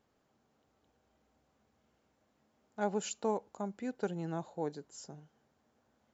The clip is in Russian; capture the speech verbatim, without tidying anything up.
а вы что компьютер не находится